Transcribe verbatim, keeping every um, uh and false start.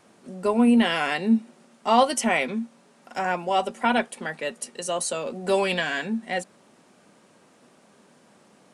going on all the time, um, while the product market is also going on as